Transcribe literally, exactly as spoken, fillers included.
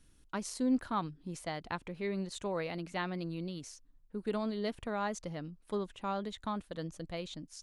"I soon come," he said, after hearing the story and examining Eunice, who could only lift her eyes to him, full of childish confidence and patience.